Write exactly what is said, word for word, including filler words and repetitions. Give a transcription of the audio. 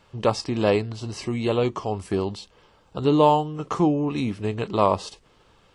from dusty lanes and through yellow cornfields, and the long, cool evening at last